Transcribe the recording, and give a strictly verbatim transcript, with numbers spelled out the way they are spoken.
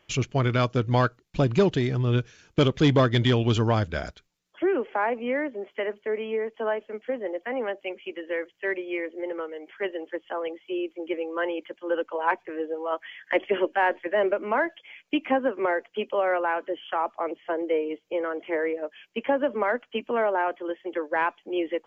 It was pointed out that Mark pled guilty and the, that a plea bargain deal was arrived at. True, five years instead of thirty years to life in prison. If anyone thinks he deserves thirty years minimum in prison for selling seeds and giving money to political activism, well, I feel bad for them. But Mark, because of Mark, people are allowed to shop on Sundays in Ontario. Because of Mark, people are allowed to listen to rap music